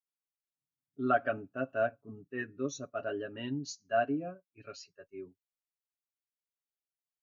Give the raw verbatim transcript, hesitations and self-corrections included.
La cantata conté dos aparellaments d'ària i recitatiu.